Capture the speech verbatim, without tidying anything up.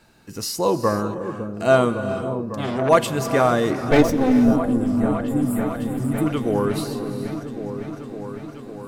It's a slow burn. Um, you're watching this guy basically watching this guy go through divorce.